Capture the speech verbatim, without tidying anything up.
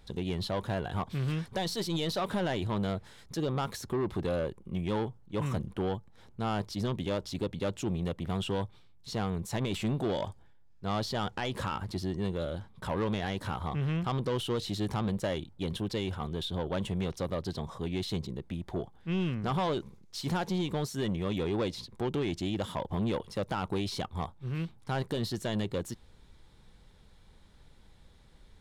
这个延烧开来哈。嗯哼。但事情延烧开来以后呢，这个 Marks Group 的女优有很多，嗯、那其中比较几个比较著名的，比方说像采美寻果。然后像艾卡，就是那个烤肉妹艾卡哈，嗯、他们都说，其实他们在演出这一行的时候，完全没有遭到这种合约陷阱的逼迫。嗯，然后其他经纪公司的女优有一位波多野结衣的好朋友叫大龟响哈，嗯，他更是在那个自